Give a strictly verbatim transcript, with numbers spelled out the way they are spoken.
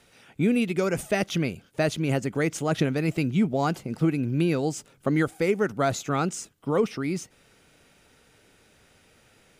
You need to go to Fetch Me. Fetch Me has a great selection of anything you want, including meals from your favorite restaurants, groceries,